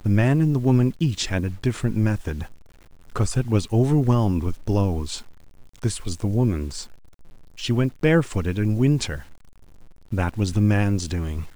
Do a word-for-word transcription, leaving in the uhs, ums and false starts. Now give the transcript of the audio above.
The man and the woman each had a different method. Cosette was overwhelmed with blows. This was the woman's. She went barefooted in winter. That was the man's doing.